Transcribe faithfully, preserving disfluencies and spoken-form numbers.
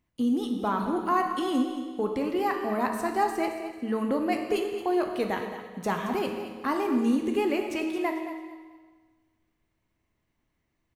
ᱤᱧᱤᱡ ᱵᱟᱹᱦᱩ ᱟᱨ ᱤᱧ ᱦᱳᱴᱮᱞ ᱨᱮᱭᱟᱜ ᱚᱲᱟᱜ ᱥᱟᱡᱟᱣ ᱥᱮᱫ ᱞᱳᱸᱰᱳ ᱢᱮᱫ ᱛᱮᱧ ᱠᱚᱭᱚᱜ ᱠᱮᱫᱟ, ᱡᱟᱦᱟᱸᱨᱮ ᱟᱞᱮ ᱱᱤᱛ ᱜᱮᱞᱮ ᱪᱮᱠ ᱤᱱ ᱟᱠᱟᱱᱟ ᱾